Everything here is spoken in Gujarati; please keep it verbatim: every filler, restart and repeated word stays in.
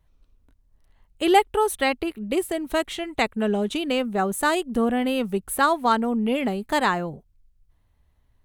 ઇલેક્ટ્રોસ્ટેટિક ડિસઇન્ફેક્શન ટેક્નોલોજીને વ્યવસાયિક ધોરણે વિકસાવવાનો નિર્ણય કરાયો